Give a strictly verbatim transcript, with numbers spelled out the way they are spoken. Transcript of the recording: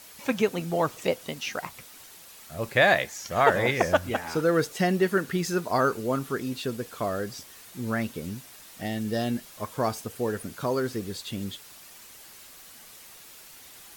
significantly more fit than Shrek. Okay, sorry. Yeah. So there was ten different pieces of art, one for each of the cards ranking, and then across the four different colors, they just changed